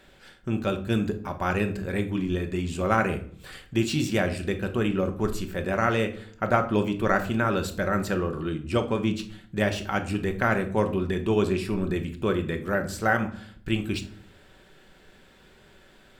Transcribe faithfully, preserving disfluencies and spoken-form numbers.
încălcând aparent regulile de izolare. Decizia judecătorilor Curții Federale a dat lovitura finală speranțelor lui Djokovic de a-și adjudeca recordul de douăzeci și unu de victorii de Grand Slam prin câștigarea